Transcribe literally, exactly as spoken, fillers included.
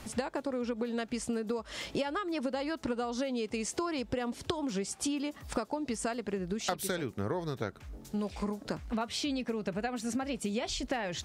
да, которые уже были написаны до. И она мне выдает продолжение этой истории прям в том же стиле, в каком писали предыдущие. Абсолютно, писатели. Ровно так. Ну, круто. Вообще не круто, потому что, смотрите, я считаю, что